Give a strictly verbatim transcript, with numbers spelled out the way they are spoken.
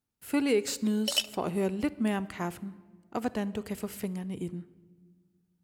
Følg Ikke Snydes for at høre lidt mere om kaffen og hvordan du kan få fingrene i den.